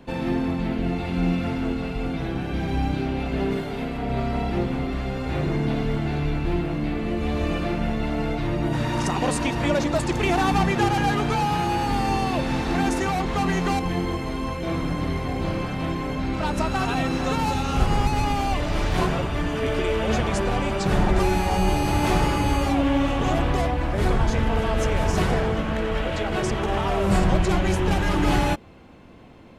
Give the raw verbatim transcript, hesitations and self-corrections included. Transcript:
Zámorský v príležitosti prihráva, vydarené gól! Presilovkový gól! Práca na gól! Mikri môže vystreliť. Tejto naše informácie. Seker. Potiaľne si Buchárov. Odtiaľ vystrelil gól!